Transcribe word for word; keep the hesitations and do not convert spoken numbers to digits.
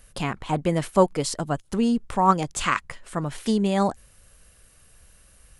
camp had been the focus of a three-pronged attack from a female